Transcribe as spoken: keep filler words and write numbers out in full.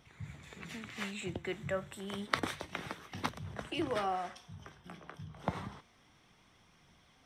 He's a good doggy. You are.